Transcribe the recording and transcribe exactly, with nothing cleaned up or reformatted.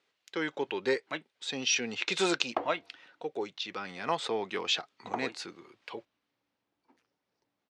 ということで、はい、先週に引き続き、はい、ココ一番屋の創業者宗次と